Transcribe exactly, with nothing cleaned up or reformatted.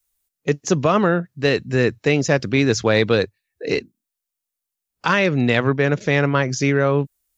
it's a bummer that, that things have to be this way, but it, I have never been a fan of Mike Zero.